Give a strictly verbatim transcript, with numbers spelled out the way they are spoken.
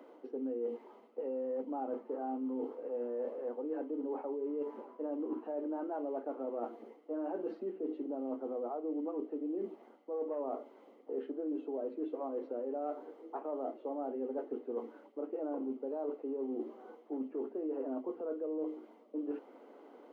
sameeyay ee maaragtay aanu qoryaha dibna waxa weeye inaanu u taagnaanana la ka qabaa inaan hadda sii feejignaana la ka qabaa adigu ma u taginin walba shidadiisu waa isii soconaysaa ilaa carrada Soomaaliya laga tirtiro marka inaanu dagaalka iyagu uu joogto yahay inaan ku talagalno in